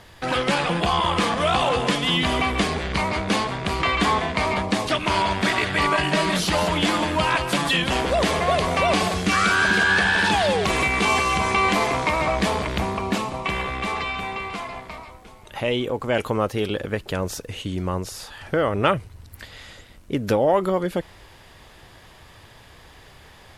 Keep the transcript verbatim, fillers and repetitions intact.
Hej och välkomna till veckans Hymans hörna. Idag har vi faktiskt